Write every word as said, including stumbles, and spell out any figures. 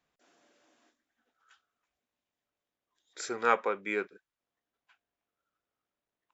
цена победы